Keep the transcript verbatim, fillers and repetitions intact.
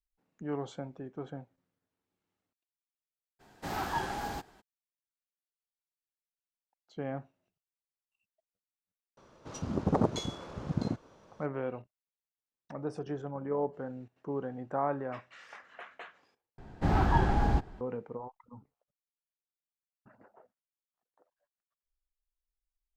Io l'ho sentito, sì. Sì, eh, è vero. Adesso ci sono gli Open pure in Italia, ore proprio.